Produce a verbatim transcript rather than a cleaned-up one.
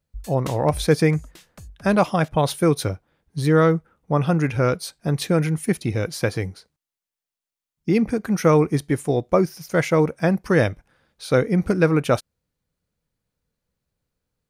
on or off setting, and a high-pass filter, zero, one hundred hertz and two hundred fifty hertz settings. The input control is before both the threshold and preamp, so input level adjustment.